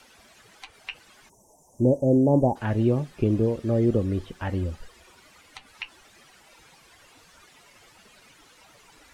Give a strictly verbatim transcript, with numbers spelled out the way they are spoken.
Ne en namba ariyo kendo noyudo mich ariyo.